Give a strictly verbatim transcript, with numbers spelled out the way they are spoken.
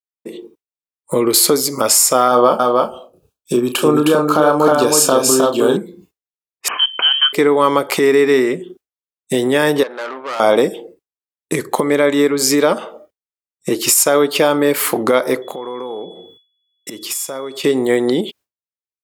olusozi Masaba, ebitundu bya Karamoja sub-region, Kero wa Makerere, ennyanja Nalubaale, ekkomera ly'e Luzira, ekisaawe kya Meefuga e Kololo, ekisaawe ky'ennyonyi